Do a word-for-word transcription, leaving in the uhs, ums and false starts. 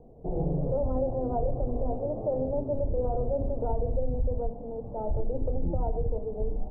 तो हमारे घर वाले समझाते तो चलने के लिए तैयार हो गए, उनकी गाड़ी कहीं से बचने स्टार्ट हो गई, पुलिस तो आगे चली गई।